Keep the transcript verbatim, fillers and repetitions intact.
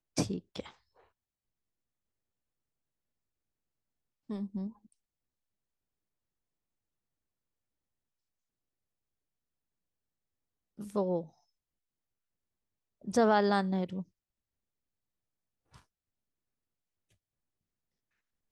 ठीक है। हम्म हम्म। वो जवाहरलाल नेहरू।